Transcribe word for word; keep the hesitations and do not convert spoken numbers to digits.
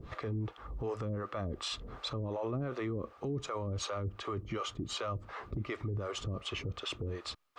second or thereabouts. So I'll allow the auto I S O to adjust itself to give me those types of shutter speeds.